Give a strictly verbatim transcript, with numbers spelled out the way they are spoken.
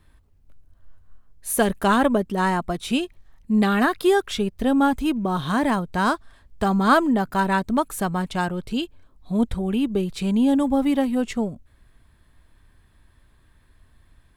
સરકાર બદલાયા પછી નાણાકીય ક્ષેત્રમાંથી બહાર આવતા તમામ નકારાત્મક સમાચારોથી હું થોડી બેચેની અનુભવી રહ્યો છું.